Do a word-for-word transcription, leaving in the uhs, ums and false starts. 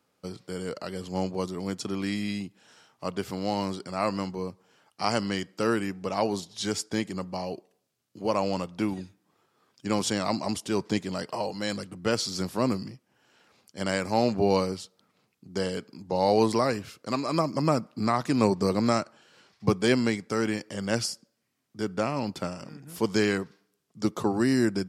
that I guess one boys that went to the league or different ones. And I remember I had made thirty, but I was just thinking about what I want to do. Yeah. You know what I'm saying? I'm, I'm still thinking like, oh, man, like the best is in front of me. And I had homeboys that ball was life. And I'm, I'm not I'm not knocking no Doug. I'm not, but they make thirty, and that's their downtime mm-hmm. for their the career that